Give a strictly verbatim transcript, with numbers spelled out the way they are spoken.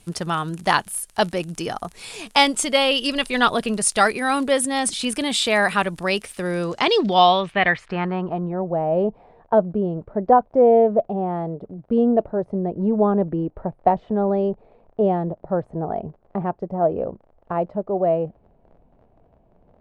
to mom, that's a big deal. And today, even if you're not looking to start your own business, she's going to share how to break through any walls that are standing in your way of being productive and being the person that you want to be professionally and personally. I have to tell you, I took away